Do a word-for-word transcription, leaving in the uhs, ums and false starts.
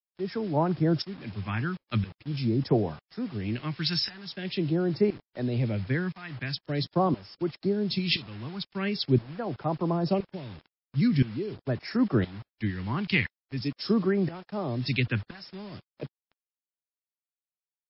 official lawn care treatment provider of the P G A Tour. TruGreen offers a satisfaction guarantee, and they have a verified best price promise, which guarantees you the lowest price with no compromise on quality. You do you. Let TruGreen do your lawn care. Visit True Green dot com to get the best lawn.